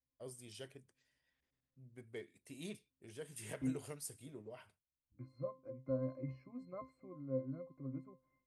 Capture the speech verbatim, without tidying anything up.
قصدي الجاكيت ب... ب... تقيل، الجاكيت يعمل له خمسة كيلو لوحده. بالظبط. انت الشوز نفسه اللي انا كنت بلبسه